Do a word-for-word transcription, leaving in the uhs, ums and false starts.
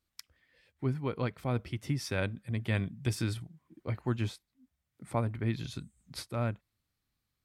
with what like Father P T said, and again, this is like we're just Father DeBase is a stud.